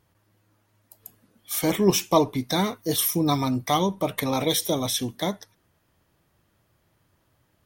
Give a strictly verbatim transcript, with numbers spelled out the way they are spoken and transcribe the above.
Fer-los palpitar és fonamental perquè la resta de la ciutat